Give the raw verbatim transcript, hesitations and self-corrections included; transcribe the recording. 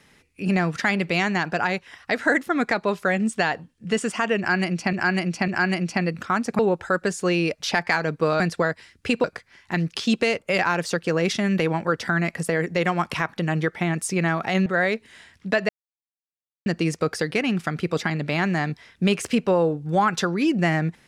you know, trying to ban that. But I, I've heard from a couple of friends that this has had an unintended, unintended, unintended consequence. People will purposely check out a book where people and keep it out of circulation. They won't return it because they're they don't want Captain Underpants, you know, in library. But that these books are getting from people trying to ban them makes people want to read them.